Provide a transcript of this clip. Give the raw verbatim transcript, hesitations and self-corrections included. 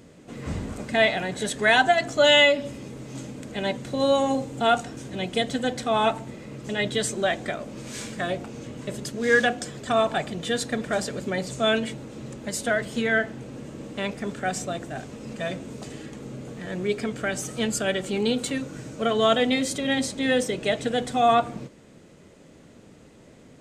Okay, and I just grab that clay and I pull up and I get to the top and I just let go. Okay, if it's weird up top, I can just compress it with my sponge. I start here and compress like that. Okay, and recompress inside if you need to. What a lot of new students do is they get to the top